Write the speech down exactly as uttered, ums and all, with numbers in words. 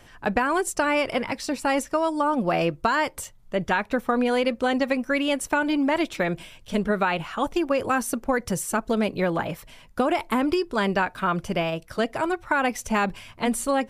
A balanced diet and exercise go a long way, but the doctor-formulated blend of ingredients found in MediTrim can provide healthy weight loss support to supplement your life. Go to m d blend dot com today, click on the products tab, and select